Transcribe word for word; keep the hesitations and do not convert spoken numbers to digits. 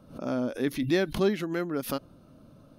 Uh, if you did, please remember to th